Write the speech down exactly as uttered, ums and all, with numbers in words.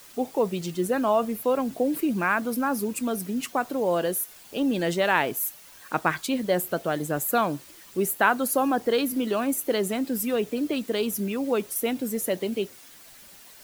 por covid dezenove foram confirmados nas últimas vinte e quatro horas em Minas Gerais. A partir desta atualização, o estado soma três milhões trezentos e oitenta e três mil oitocentos e setenta e